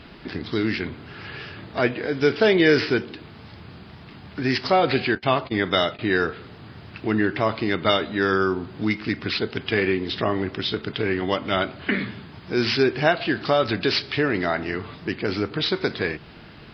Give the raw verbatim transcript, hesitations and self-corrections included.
conclusion. I, the thing is that these clouds that you're talking about here, when you're talking about your weakly precipitating, strongly precipitating and whatnot, is that half your clouds are disappearing on you because of the precipitating.